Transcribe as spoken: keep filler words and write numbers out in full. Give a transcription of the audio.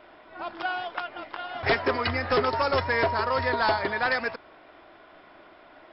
Este movimiento no solo se desarrolla en, la, en el área metropolitana.